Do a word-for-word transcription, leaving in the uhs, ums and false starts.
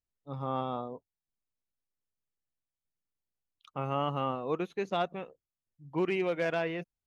हाँ हाँ हाँ, और उसके साथ में गुरी वगैरह ये